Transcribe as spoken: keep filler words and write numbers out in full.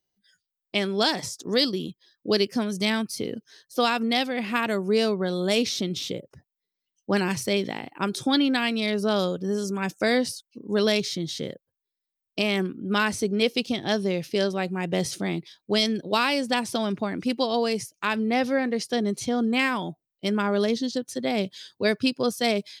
and lust, really, what it comes down to. So I've never had a real relationship. When I say that, I'm twenty-nine years old. This is my first relationship. And my significant other feels like my best friend. When, why is that so important? People always, I've never understood until now in my relationship today, where people say,